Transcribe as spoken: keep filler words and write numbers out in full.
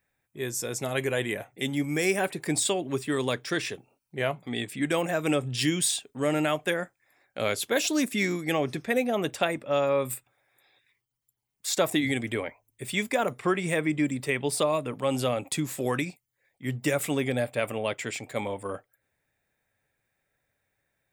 is, is not a good idea. And you may have to consult with your electrician. Yeah. I mean, if you don't have enough juice running out there, uh, especially if you, you know, depending on the type of stuff that you're going to be doing. If you've got a pretty heavy duty table saw that runs on two forty, you're definitely going to have to have an electrician come over